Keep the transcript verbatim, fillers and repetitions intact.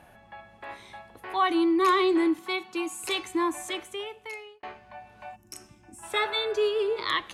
forty-nine, then fifty-six, now sixty-three, seventy, I